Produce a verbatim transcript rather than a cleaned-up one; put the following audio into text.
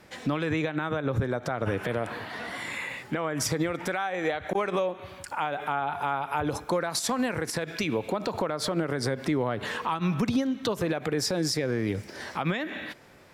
No le diga nada a los de la tarde, pero no, el Señor trae de acuerdo a, a, a, a los corazones receptivos. ¿Cuántos corazones receptivos hay? Hambrientos de la presencia de Dios. Amén.